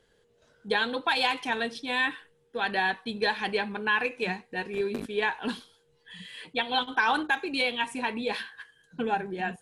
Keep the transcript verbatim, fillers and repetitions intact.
Jangan lupa ya challenge-nya. Tuh ada tiga hadiah menarik ya dari Wivia. Yang ulang tahun tapi dia yang ngasih hadiah. Luar biasa.